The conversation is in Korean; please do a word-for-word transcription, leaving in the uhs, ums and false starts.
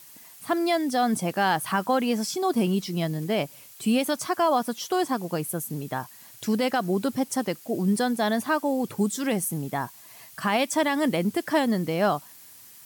삼 년 전 제가 사거리에서 신호대기 중이었는데 뒤에서 차가 와서 추돌 사고가 있었습니다. 두 대가 모두 폐차됐고 운전자는 사고 후 도주를 했습니다. 가해 차량은 렌트카였는데요.